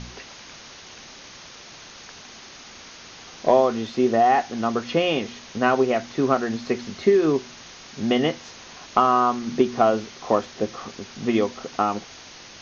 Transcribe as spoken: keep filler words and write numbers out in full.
Oh, did you see that? The number changed. Now we have two hundred sixty-two minutes um, because, of course, the video um,